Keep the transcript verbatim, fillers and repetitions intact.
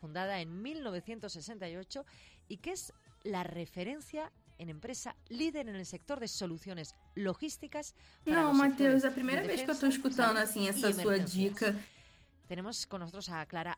fundada en mil novecientos sesenta y ocho y que es la referencia en empresa líder en el sector de soluciones logísticas. Não, Matheus, é a primeira vez que eu estou escutando assim essa sua dica. Tenemos con nosotros a Clara